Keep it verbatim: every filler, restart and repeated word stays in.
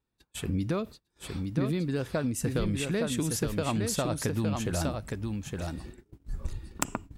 של מידות, מביאים בדרך כלל מספר משלי, שהוא ספר המוסר הקדום שלנו.